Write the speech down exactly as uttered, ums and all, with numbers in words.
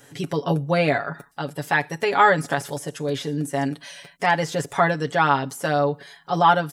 people aware of the fact that they are in stressful situations, and that is just part of the job. So a lot of